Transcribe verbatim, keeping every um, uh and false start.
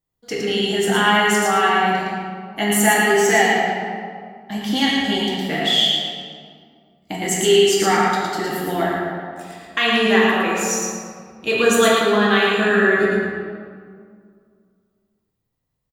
looked at me, his eyes wide, and sadly said, "I can't paint a fish." And his gaze dropped to the floor. I knew that voice. It was like the one I heard